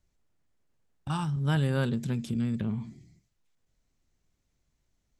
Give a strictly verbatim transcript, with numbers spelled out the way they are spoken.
Ah, dale, dale, tranqui, no hay drama.